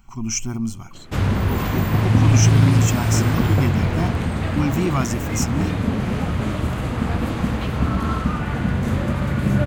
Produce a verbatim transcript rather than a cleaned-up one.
kuruluşlarımız var. Bu kuruluşlarımız içerisinde bu hedefte ulvi vazifesini